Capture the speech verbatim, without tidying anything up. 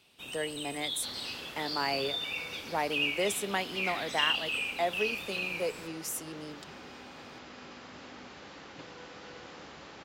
thirty minutes? Am I writing this in my email or that? Like everything that you see me